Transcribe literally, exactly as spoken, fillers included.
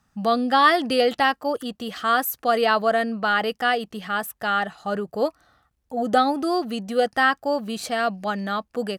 बङ्गाल डेल्टाको इतिहास पर्यावरणबारेका इतिहासकारहरूको उदाउँदो विद्वताको विषय बन्न पुगेको छ।